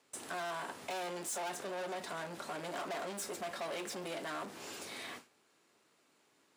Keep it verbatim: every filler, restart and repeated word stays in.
Uh, and so I spend a lot of my time climbing up mountains with my colleagues from Vietnam.